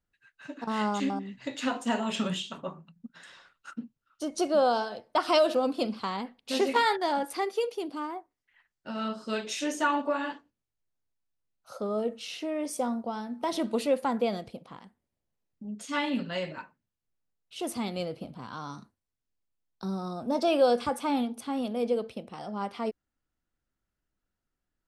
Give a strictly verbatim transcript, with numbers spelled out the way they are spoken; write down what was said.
啊，这样猜到什么时候？这这个那还有什么品牌？吃就是饭的餐厅品牌呃和吃相关，和吃相关，但是不是饭店的品牌，嗯，餐饮类吧。是餐饮类的品牌啊。嗯，那这个它餐饮餐饮类这个品牌的话，它